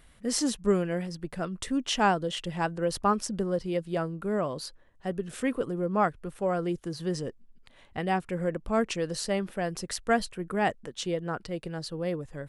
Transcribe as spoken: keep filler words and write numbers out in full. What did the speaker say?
Missus Bruner has become too childish to have the responsibility of young girls, had been frequently remarked before Aletha's visit, and after her departure the same friends expressed regret that she had not taken us away with her.